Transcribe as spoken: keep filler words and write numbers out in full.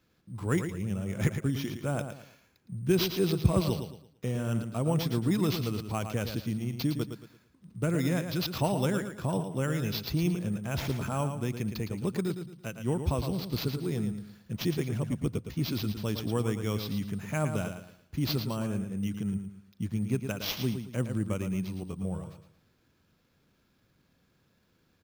greatly, and I, I appreciate that. This is a puzzle, and I want you to re-listen to this podcast if you need to, but better yet, just call Larry. Call Larry and his team and ask them how they can take a look at it, at your puzzle specifically, and, and see if they can help you put the pieces in place where they go so you can have that peace of mind and, and you can you can get that sleep everybody needs a little bit more of.